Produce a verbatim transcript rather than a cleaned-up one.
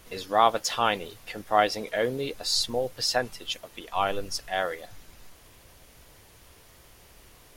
is rather tiny, comprising only a small percentage of the island's area.